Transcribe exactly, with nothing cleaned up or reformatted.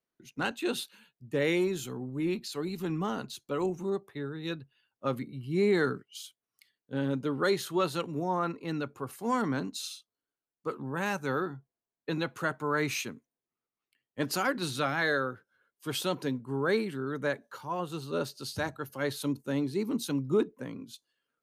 not just days or weeks or even months, but over a period of years. Uh, the race wasn't won in the performance, but rather in the preparation. It's our desire for something greater that causes us to sacrifice some things, even some good things,